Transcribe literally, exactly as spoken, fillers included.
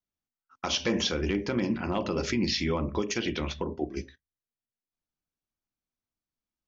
Es pensa directament en alta definició en cotxes i transport públic.